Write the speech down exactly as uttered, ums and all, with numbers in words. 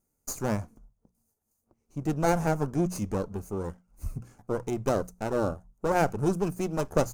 strap. He did not have a Gucci belt before, or a belt at all. What happened? Who's been feeding my customers?